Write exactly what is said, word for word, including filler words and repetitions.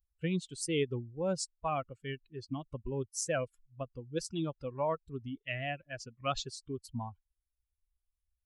Strange to say, the worst part of it is not the blow itself, but the whistling of the rod through the air as it rushes to its mark.